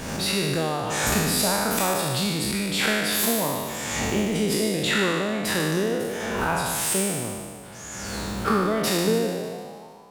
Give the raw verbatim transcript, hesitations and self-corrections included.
See God, through the sacrifice of Jesus, being transformed into his image, who are learning to live as a family, who are learning to live